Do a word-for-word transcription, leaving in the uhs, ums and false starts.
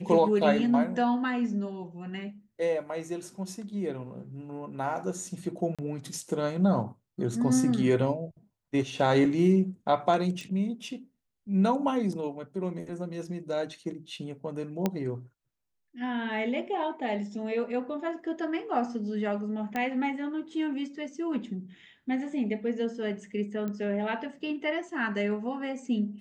colocar ele mais... tão mais novo, né? É, mas eles conseguiram. No, nada assim ficou muito estranho, não. Eles hum. conseguiram deixar ele aparentemente não mais novo, mas pelo menos na mesma idade que ele tinha quando ele morreu. Ah, é legal, Thalisson. Eu, eu confesso que eu também gosto dos Jogos Mortais, mas eu não tinha visto esse último. Mas assim, depois da sua descrição do seu relato, eu fiquei interessada. Eu vou ver sim.